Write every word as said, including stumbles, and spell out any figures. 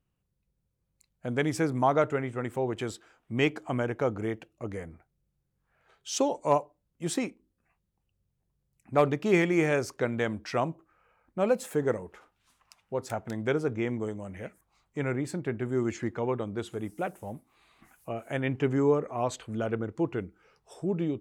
And then he says MAGA twenty twenty-four, which is Make America Great Again. So, uh, you see, now Nikki Haley has condemned Trump. Now let's figure out what's happening. There is a game going on here. In a recent interview which we covered on this very platform, uh, an interviewer asked Vladimir Putin, who do you